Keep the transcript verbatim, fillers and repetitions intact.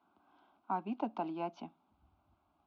авито тольятти